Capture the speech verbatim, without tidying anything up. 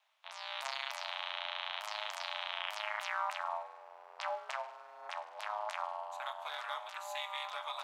Should I play around with the C V level?